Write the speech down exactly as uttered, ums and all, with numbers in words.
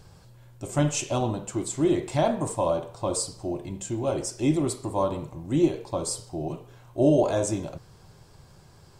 The French element to its rear can provide close support in two ways, either as providing rear close support or as in